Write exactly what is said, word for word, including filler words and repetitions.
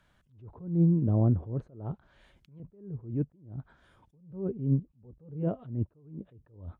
ᱡᱚᱠᱷᱚᱱ ᱤᱧ ᱱᱟᱣᱟᱱ ᱦᱚᱲ ᱥᱟᱞᱟᱜ ᱧᱮᱯᱮᱞ ᱦᱩᱭᱩᱜ ᱛᱤᱧᱟ ᱩᱱᱫᱚ ᱤᱧ ᱵᱚᱛᱚᱨ ᱨᱮᱭᱟᱜ ᱟᱹᱱᱟᱹᱭᱠᱟᱹᱣ ᱤᱧ ᱟᱹᱭᱠᱟᱹᱣᱟ᱾